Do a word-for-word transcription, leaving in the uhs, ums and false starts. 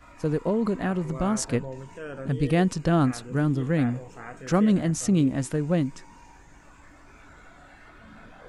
So they all got out of the basket and began to dance round the ring, drumming and singing as they went.